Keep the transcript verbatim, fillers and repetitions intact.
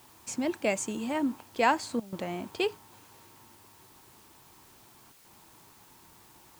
Smell कैसी है, हम क्या सूंघ रहे हैं। ठीक,